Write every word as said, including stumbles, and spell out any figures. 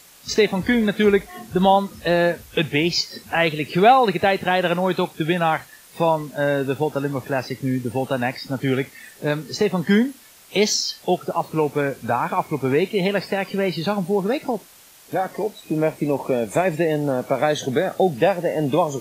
Stefan Küng natuurlijk, de man, uh, het beest. Eigenlijk geweldige tijdrijder en ooit ook de winnaar van uh, de Volta Limburg Classic nu, de Volta Next natuurlijk. Um, Stefan Küng is ook de afgelopen dagen, afgelopen weken heel erg sterk geweest. Je zag hem vorige week op. Ja, klopt. Toen werd hij nog uh, vijfde in uh, Parijs-Roubaix, ook derde in dwars